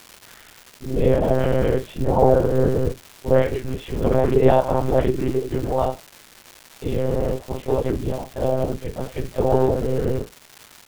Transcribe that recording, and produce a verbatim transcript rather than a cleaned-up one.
Mais euh, sinon, euh, ouais, je me suis vraiment aidé à m'arrêter les deux mois. Et euh, franchement, j'aime bien ça, j'ai pas fait le temps. Euh,